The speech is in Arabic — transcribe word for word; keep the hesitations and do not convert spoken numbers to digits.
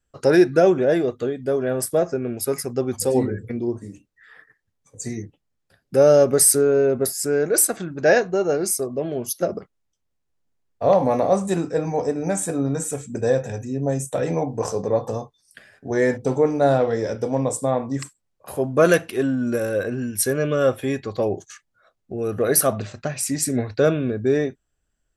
الطريق الدولي، ايوه الطريق الدولي، انا سمعت ان المسلسل ده بيتصور خطير اليومين دول. خطير خطير. ده بس بس لسه في البدايات، ده ده لسه قدامه مستقبل. اه، ما انا قصدي ال- الم... الناس اللي لسه في بداياتها دي ما يستعينوا بخبراتها وينتجوا لنا ويقدموا لنا صناعة نظيفة. خد بالك ال- السينما في تطور، والرئيس عبد الفتاح السيسي مهتم